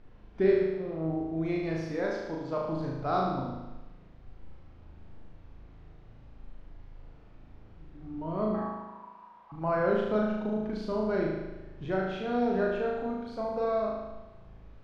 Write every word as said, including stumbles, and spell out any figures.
Teve o, o I N S S, pô, dos aposentados, mano. Mano, maior história de corrupção, velho. Já tinha, já tinha corrupção da,